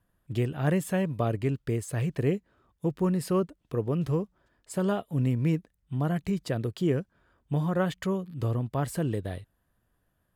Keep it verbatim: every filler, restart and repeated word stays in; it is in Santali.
ᱜᱮᱞᱟᱨᱮᱥᱟᱭ ᱵᱟᱨᱜᱮᱞ ᱯᱮ ᱥᱟᱹᱦᱤᱛ ᱨᱮ ᱩᱯᱚᱱᱤᱥᱚᱫᱽ ᱯᱨᱚᱵᱚᱱᱫᱷᱚ ᱥᱟᱞᱟᱜ ᱩᱱᱤ ᱢᱤᱫ ᱢᱟᱨᱟᱴᱷᱤ ᱪᱟᱸᱫᱳᱠᱤᱭᱟᱹ ᱢᱚᱦᱟᱨᱟᱥᱴᱨᱚ ᱫᱷᱚᱨᱚᱢ ᱯᱟᱨᱥᱟᱞ ᱞᱮᱫᱟᱭ ᱾